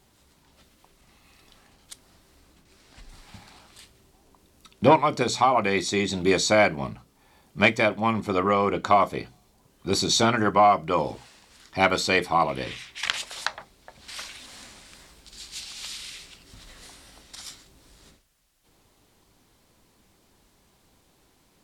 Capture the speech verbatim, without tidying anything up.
Don't let this holiday season be a sad one. Make that one for the road a coffee. This is Senator Bob Dole. Have a safe holiday.